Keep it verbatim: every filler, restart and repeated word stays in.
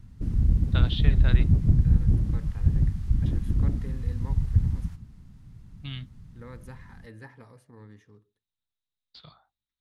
تغشيتها دي. انا افتكرت على فكره، عشان افتكرت الموقف اللي حصل، امم اللي هو اتزحلق اتزحلق اصلا وهو بيشوط. صح.